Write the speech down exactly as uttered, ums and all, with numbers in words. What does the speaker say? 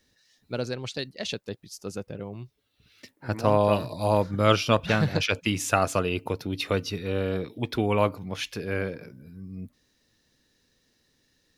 Mert azért most egy, esett egy picit az Ethereum. Hát a, a merge napján esett tíz százalékot, úgyhogy uh, utólag most uh,